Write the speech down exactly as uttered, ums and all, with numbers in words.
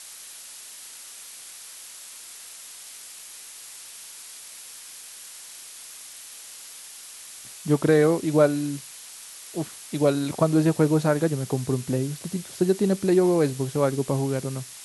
Yo creo, igual, uf, igual cuando ese juego salga, yo me compro un Play. ¿Usted, ti- usted ya tiene Play o Xbox o algo para jugar o no?